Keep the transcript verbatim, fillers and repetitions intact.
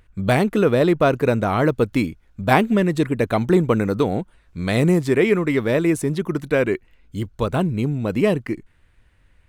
பேங்க்ல வேலை பார்க்கற அந்த ஆள பத்தி பேங்க் மேனேஜர்கிட்ட கம்ப்ளைண்ட் பண்ணுனதும் மேனேஜரே என்னுடைய வேலைய செஞ்சு கொடுத்துட்டாரு, இப்ப தான் நிம்மதியா இருக்கு.